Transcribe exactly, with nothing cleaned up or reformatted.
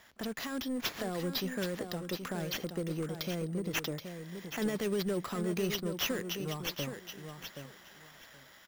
But her countenance fell when she heard that Doctor Price had been a Unitarian minister, and that there was no Congregational church in Rossville.